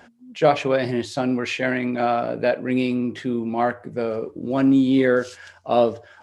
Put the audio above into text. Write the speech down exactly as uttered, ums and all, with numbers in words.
Joshua and his son were sharing uh, that ringing to mark the one year of